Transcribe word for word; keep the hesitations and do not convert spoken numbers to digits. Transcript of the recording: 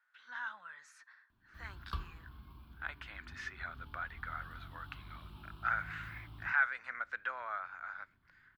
Flowers. Thank you. I came to see how the bodyguard was working. Uh, having him at the door, uh,